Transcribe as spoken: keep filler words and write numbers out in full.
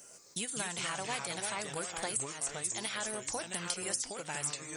You've learned how to identify workplace hazards and how to report them to your supervisor.